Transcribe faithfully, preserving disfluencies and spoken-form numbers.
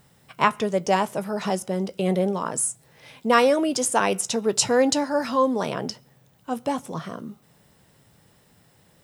After the death of her husband and in-laws, Naomi decides to return to her homeland of Bethlehem.